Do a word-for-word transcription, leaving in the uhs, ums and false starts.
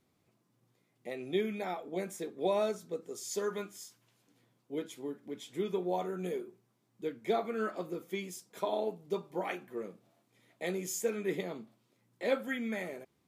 and knew not whence it was, but the servants which were which drew the water knew. The governor of the feast called the bridegroom, and he said unto him, Every man